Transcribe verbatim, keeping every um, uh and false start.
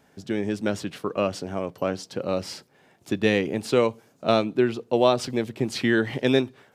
is doing his message for us and how it applies to us today. And so um, there's a lot of significance here. And then